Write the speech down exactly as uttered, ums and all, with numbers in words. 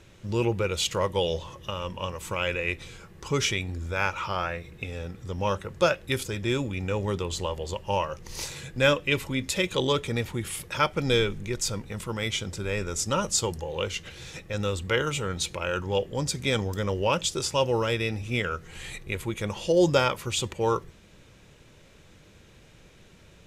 little bit of struggle um, on a Friday pushing that high in the market. But if they do, we know where those levels are. Now, if we take a look and if we happen to get some information today that's not so bullish and those bears are inspired, well, once again, we're going to watch this level right in here. If we can hold that for support,